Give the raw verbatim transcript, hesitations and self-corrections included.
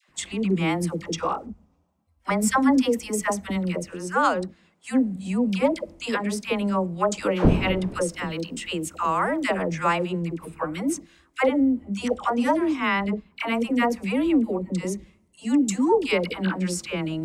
actually demands of the job. When someone takes the assessment and gets a result, you, you get the understanding of what your inherent personality traits are that are driving the performance. But in the, on the other hand, and I think that's very important, is you do get an understanding